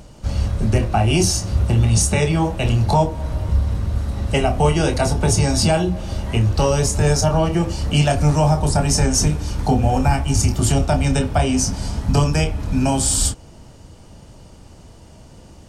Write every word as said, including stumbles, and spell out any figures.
del país, el ministerio, el INCOP, el apoyo de Casa Presidencial en todo este desarrollo y la Cruz Roja Costarricense como una institución también del país donde nos